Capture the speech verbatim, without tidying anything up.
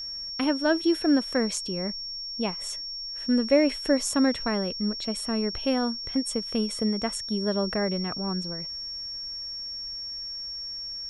I have loved you from the first, dear. Yes, from the very first summer twilight in which I saw your pale, pensive face in the dusky little garden at Wandsworth.